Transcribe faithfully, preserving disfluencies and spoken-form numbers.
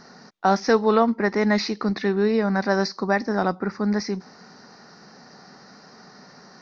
El seu volum pretén així contribuir a una redescoberta de la profunda simbologia.